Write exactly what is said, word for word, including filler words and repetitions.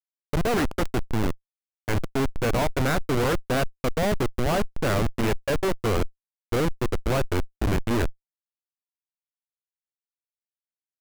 And then he took it to me, and he said often afterward that of all the polite sounds he had ever heard, those were the politest in the ear.